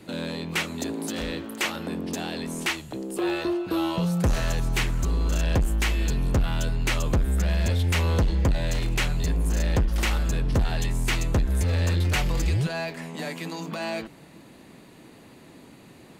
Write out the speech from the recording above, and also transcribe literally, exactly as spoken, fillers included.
Эй, на мне цепь, планы дали себе цель. No stress, triple S, ты знаю новый фреш. Эй, на мне цепь, планы дали себе цель. На полке трек, я кинул в бэк.